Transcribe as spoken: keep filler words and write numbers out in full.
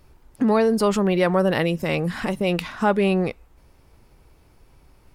more than social media, more than anything, I think hubbing